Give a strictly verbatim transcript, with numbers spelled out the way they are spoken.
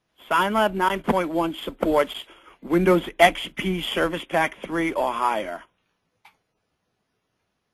Scilab nine point one supports Windows X P Service Pack three or higher.